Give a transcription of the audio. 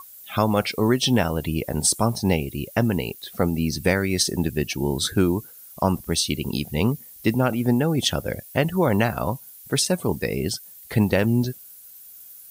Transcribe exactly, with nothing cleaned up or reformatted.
how much originality and spontaneity emanate from these various individuals who, on the preceding evening, did not even know each other, and who are now, for several days, condemned